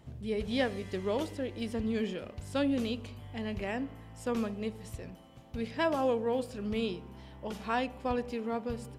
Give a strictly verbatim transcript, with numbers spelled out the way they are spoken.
The idea with the roaster is unusual, so unique and again, so magnificent. We have our roaster made of high quality robust